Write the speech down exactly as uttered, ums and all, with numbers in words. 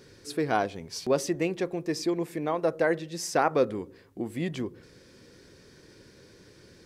As ferragens. O acidente aconteceu no final da tarde de sábado. O vídeo